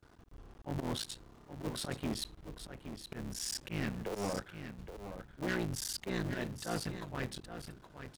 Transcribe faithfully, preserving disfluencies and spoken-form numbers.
almost looks like he's looks like he's been skinned or skinned or wearing skin that doesn't quite doesn't quite